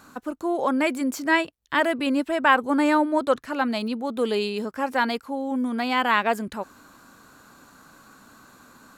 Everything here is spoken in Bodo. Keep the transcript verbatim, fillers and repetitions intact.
फिसाफोरखौ अननाय दिन्थिनाय आरो बेनिफ्राय बारग'नायाव मदद खालामनायनि बदलै होखारजानायखौ नुनाया रागा जोंथाव!